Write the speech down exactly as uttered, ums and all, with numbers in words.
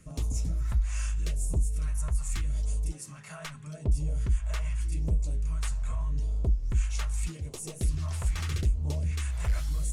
Letztens dreizehn zu vier, diesmal keine bei dir. Ey, die Midnight Points are gone. Statt vier gibt's jetzt nur noch vier. Boy, Digga, du hast